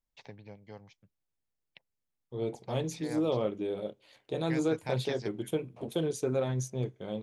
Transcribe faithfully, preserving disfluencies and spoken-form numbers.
İşte biliyorsun, görmüştüm. Evet, O tarz bir şey aynısı bizde de yapmışlar. vardı ya. Genelde Evet, evet, zaten şey herkes yapıyor. yapıyor. Bütün bütün liseler aynısını yapıyor.